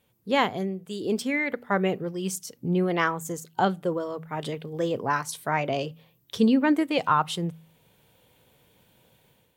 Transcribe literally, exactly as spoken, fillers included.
Yeah, and the Interior Department released new analysis of the Willow Project late last Friday. Can you run through the options?